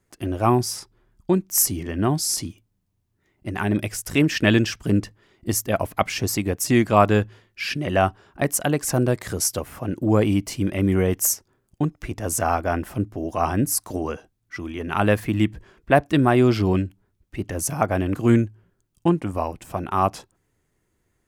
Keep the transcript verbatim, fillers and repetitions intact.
in Reims und ziele Nancy. In einem extrem schnellen Sprint ist er auf abschüssiger Zielgerade schneller als Alexander Kristoff von U A E Team Emirates und Peter Sagan von Bora Hansgrohe. Julien Alaphilippe bleibt im Maillot jaune, Peter Sagan in grün und Wout van Aert